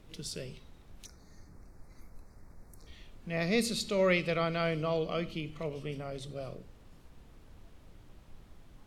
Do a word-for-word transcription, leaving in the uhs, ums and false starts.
to see. Now, here's a story that I know Noel Oakey probably knows well.